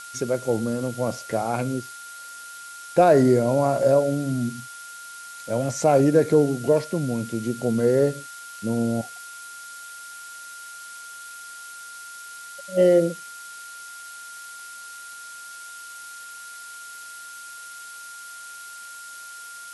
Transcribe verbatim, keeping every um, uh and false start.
você vai comendo com as carnes. Tá aí, é uma, é um, é uma saída que eu gosto muito de comer. No, é,